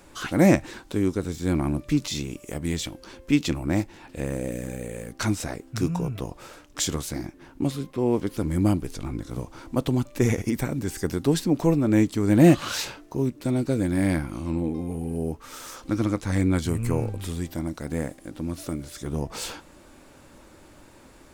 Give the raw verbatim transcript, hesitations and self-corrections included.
かね、はい、という形でのあのピーチアビエーション、ピーチのね、えー、関西空港と釧路線、まあ、それと別は女満別なんだけど、まあ、泊まっていたんですけど、どうしてもコロナの影響でね、はい、こういった中でね、あのー、なかなか大変な状況続いた中で泊まってたんですけど、